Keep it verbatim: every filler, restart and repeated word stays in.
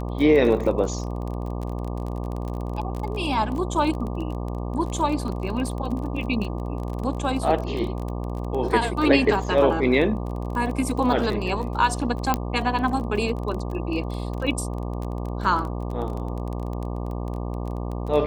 ये है मतलब बस। ऐसा नहीं यार, वो चॉइस होती है, वो चॉइस होती है, वो रिस्पॉन्सिबिलिटी नहीं होती है, वो चॉइस होती है। हर कोई नहीं चाहता बनाना, हर किसी को मतलब नहीं है। वो आज का बच्चा पैदा करना बहुत बड़ी रिस्पॉन्सिबिलिटी है, तो इट्स हाँ